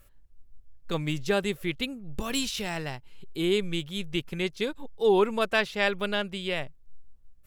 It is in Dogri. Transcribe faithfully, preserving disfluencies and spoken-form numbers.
कमीजा दी फिटिंग बड़ी शैल ऐ। एह् मिगी दिक्खने च होर मता शैल बनांदी ऐ।